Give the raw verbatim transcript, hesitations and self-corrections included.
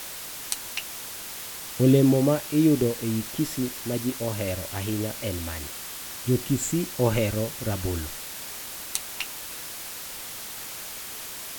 Olemo ma iyudo ei Kisii ma ji ohero ahinya en mane? Jo Kisii ohero rabolo.